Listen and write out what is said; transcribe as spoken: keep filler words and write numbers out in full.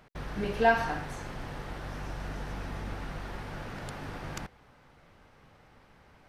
מקלחת,